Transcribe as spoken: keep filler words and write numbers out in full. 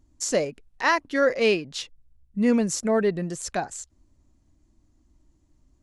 sake, act your age. Newman snorted in disgust.